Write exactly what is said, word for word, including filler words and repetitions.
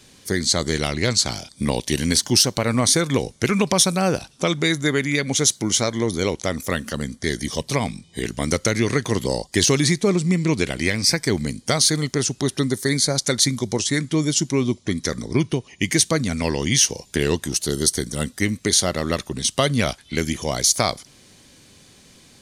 Defensa de la Alianza. No tienen excusa para no hacerlo, pero no pasa nada. Tal vez deberíamos expulsarlos de la OTAN, francamente, dijo Trump. El mandatario recordó que solicitó a los miembros de la Alianza que aumentasen el presupuesto en defensa hasta el cinco por ciento de su Producto Interno Bruto y que España no lo hizo. Creo que ustedes tendrán que empezar a hablar con España, le dijo a Staff.